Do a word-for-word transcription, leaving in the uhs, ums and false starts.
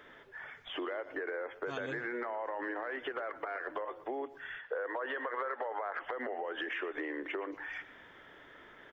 صورت گرفت. به دلیل نارامی هایی که در بغداد بود ما یه مقدار با وقفه مواجه شدیم، چون